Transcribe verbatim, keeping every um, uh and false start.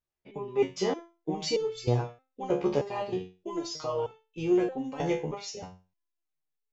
Un metge, un cirurgià, un apotecari, una escola i una companya comercial.